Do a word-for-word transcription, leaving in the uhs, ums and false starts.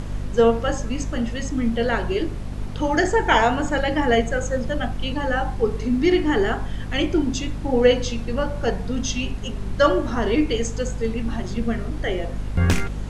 जवळपास वीस पंचवीस मिनिटं लागेल. थोडासा काळा मसाला घालायचा असेल तर नक्की घाला, कोथिंबीर घाला आणि तुमची कोहळ्याची किंवा कद्दूची एकदम भारी टेस्ट असलेली भाजी बनवून तयार आहे.